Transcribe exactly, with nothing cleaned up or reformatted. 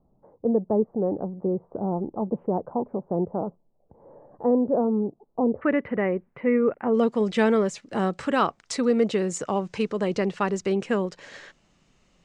in the basement of this um, of the Shiite Cultural Center. And um, on Twitter today, two a local journalists uh, put up two images of people they identified as being killed.